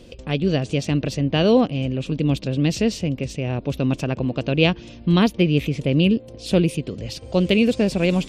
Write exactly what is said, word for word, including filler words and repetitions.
ayudas ya se han presentado en los últimos tres meses en que se ha puesto en marcha la convocatoria, más de diecisiete mil solicitudes. Contenidos que desarrollamos